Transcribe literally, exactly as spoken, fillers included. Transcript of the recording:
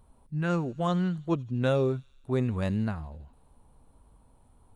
No one would know Gwen Wen now.